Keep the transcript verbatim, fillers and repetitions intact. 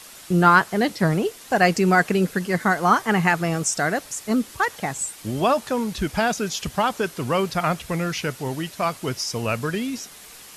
not an attorney, but I do marketing for Gearhart Law, and I have my own startups and podcasts. Welcome to Passage to Profit, the road to entrepreneurship, where we talk with celebrities,